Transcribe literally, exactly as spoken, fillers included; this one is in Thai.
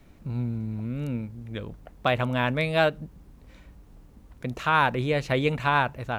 อืมเดี๋ยวไปทำงานแม่งก็เป็นทาสไอ้เหี้ยใช้เยี่ยงทาสไอ้สั